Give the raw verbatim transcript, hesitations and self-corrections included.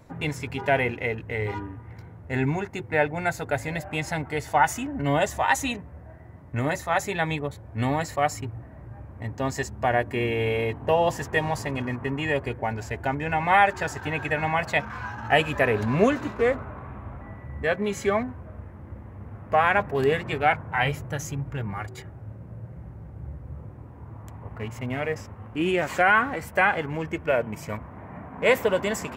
Tienes que quitar el, el, el, el múltiple. Algunas ocasiones piensan que es fácil. No es fácil. No es fácil, amigos. No es fácil. Entonces, para que todos estemos en el entendido de que cuando se cambia una marcha, se tiene que quitar una marcha, hay que quitar el múltiple de admisión para poder llegar a esta simple marcha. Ok, señores. Y acá está el múltiple de admisión. Esto lo tienes que